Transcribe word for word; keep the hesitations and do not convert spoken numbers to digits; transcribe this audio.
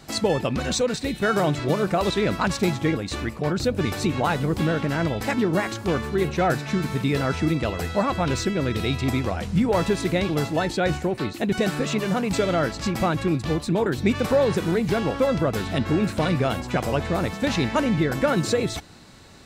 Expo at the Minnesota State Fairgrounds Warner Coliseum. On stage daily, Street Corner Symphony. See live North American animals. Have your rack scored free of charge. Shoot at the D N R Shooting Gallery. Or hop on a simulated A T V ride. View artistic anglers' life-size trophies. And attend fishing and hunting seminars. See pontoons, boats, and motors. Meet the pros at Marine General, Thorne Brothers, and Boone's Fine Guns. Shop electronics, fishing, hunting gear, guns, safes.